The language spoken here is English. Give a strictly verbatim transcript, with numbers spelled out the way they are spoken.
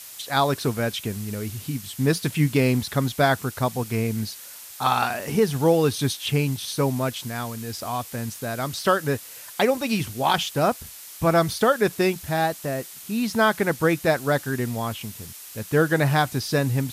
Alex Ovechkin. You know, he, he's missed a few games, comes back for a couple games. Uh, his role has just changed so much now in this offense that I'm starting to, I don't think he's washed up, but I'm starting to think, Pat, that he's not going to break that record in Washington, that they're going to have to send him